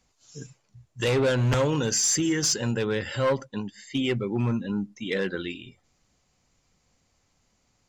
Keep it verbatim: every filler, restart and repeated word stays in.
They were known as seers and they were held in fear by women and the elderly.